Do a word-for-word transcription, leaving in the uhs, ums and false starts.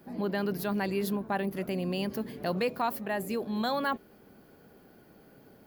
Mudando do jornalismo para o entretenimento, é o Bake Off Brasil Mão na